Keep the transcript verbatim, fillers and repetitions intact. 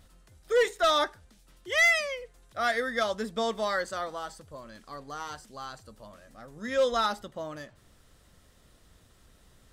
Three stock! Yee! Alright, here we go. This Bodvar is our last opponent. Our last, last opponent. My real last opponent.